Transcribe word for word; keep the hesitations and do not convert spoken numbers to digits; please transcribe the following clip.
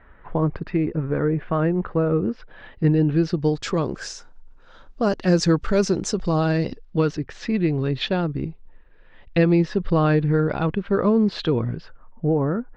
quantity of very fine clothes in invisible trunks. But as her present supply was exceedingly shabby, Emmy supplied her out of her own stores, or,